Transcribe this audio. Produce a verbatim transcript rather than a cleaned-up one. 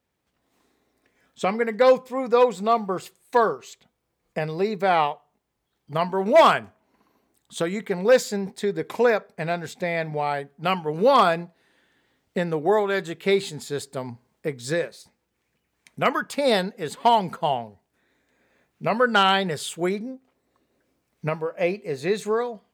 So I'm going to go through those numbers first and leave out number one, so you can listen to the clip and understand why number one in the world education system exists. Number ten is Hong Kong. Number nine is Sweden. Number eight is Israel.